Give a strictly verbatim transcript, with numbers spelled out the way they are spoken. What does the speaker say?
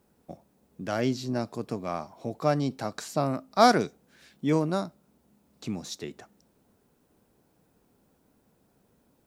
大事なことが他にたくさんあるような気もしていた。